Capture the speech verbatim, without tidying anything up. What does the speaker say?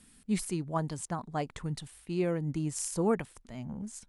You see, one does not like to interfere in these sort of things.